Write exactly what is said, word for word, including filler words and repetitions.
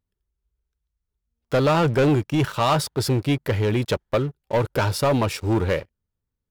تلہ گنگ کی خاص قسم کی کھیڑی چپل اور کہسا مشہور ہے۔